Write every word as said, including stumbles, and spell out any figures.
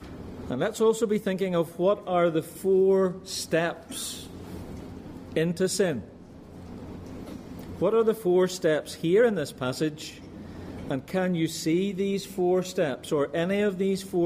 And let's also be thinking of what are the four steps into sin. What are the four steps here in this passage? And can you see these four steps, or any of these four